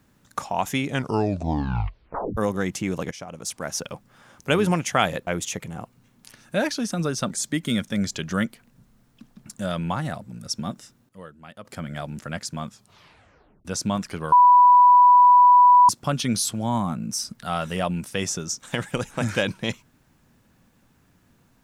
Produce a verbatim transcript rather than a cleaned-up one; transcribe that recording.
coffee and Earl Grey. Earl Grey tea with like a shot of espresso. But I always want to try it. I always chicken out. It actually sounds like something. Speaking of things to drink, uh, my album this month, or my upcoming album for next month, this month because we're Punching Swans, uh, the album Faces. I really like that name.